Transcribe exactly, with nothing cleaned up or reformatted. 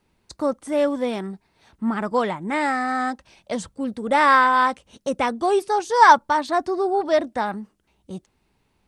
zeuden, margolanak, eskulturak, eta goiz osoa pasatu dugu bertan.